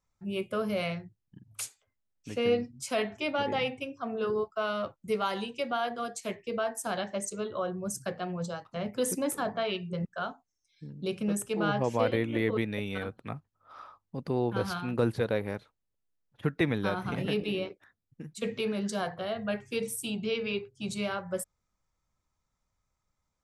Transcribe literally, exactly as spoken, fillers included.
ये तो है। फिर लेकिन छठ के बाद बढ़िया। आई थिंक हम लोगों का दिवाली के बाद और छठ के बाद सारा फेस्टिवल ऑलमोस्ट खत्म हो जाता है। फिर क्रिसमस तो आता है एक दिन का, हम्म, लेकिन बट उसके वो बाद हमारे फिर लिए भी होली नहीं है का। उतना। वो तो हाँ वेस्टर्न हाँ। कल्चर है, खैर। छुट्टी मिल हाँ जाती हाँ, है। ये भी है। छुट्टी मिल जाता है, बट फिर सीधे वेट कीजिए आप बस